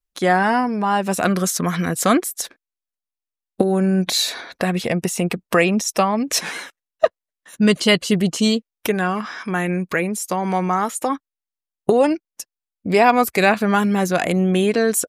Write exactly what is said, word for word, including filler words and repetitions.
ja, mal was anderes zu machen als sonst. Und da habe ich ein bisschen gebrainstormt. Mit ChatGPT. Genau, mein Brainstormer Master. Und wir haben uns gedacht, wir machen mal so einen Mädels